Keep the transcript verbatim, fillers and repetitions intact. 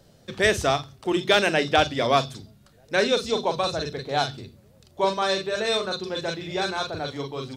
pesa kulingana na idadi ya watu. Na hiyo sio kwa basari peke yake. Kwa maendeleo, na tumejadiliana hata na viongozi